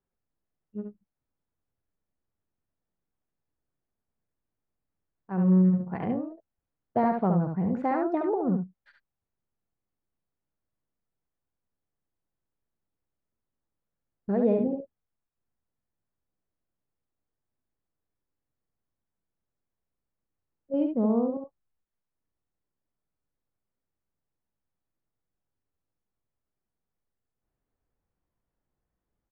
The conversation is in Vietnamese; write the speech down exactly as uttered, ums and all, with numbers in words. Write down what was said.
Tầm khoảng đa phần là khoảng sáu chấm à. Bởi vậy biết nữa.